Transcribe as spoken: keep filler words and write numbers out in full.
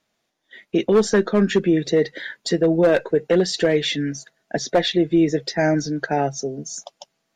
He also contributed to the work with illustrations, especially views of towns and castles.